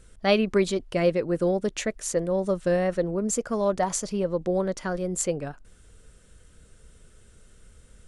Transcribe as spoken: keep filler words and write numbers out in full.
Lady Bridget gave it with all the tricks and all the verve and whimsical audacity of a born Italian singer.